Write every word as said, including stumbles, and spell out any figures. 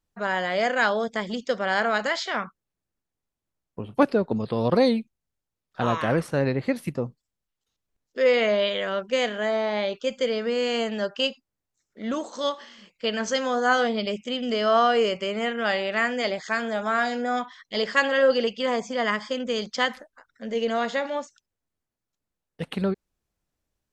para la guerra, ¿vos estás listo para dar batalla? Por supuesto, como todo rey, a la Ah, cabeza del ejército. pero qué rey, qué tremendo, qué lujo que nos hemos dado en el stream de hoy de tenerlo al grande Alejandro Magno. Alejandro, algo que le quieras decir a la gente del chat antes de que nos vayamos. Es que no